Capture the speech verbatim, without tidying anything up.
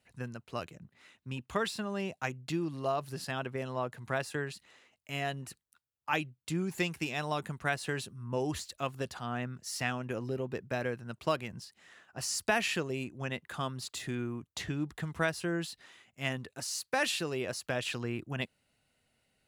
than the plugin. Me personally, I do love the sound of analog compressors, and I do think the analog compressors most of the time sound a little bit better than the plugins, especially when it comes to tube compressors, and especially, especially when it